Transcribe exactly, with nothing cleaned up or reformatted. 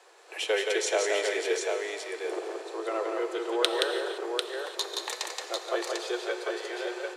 I'll show you just how easy it is. How easy it is. So we're going to remove the door here. The door here. I'll place the chip into the unit.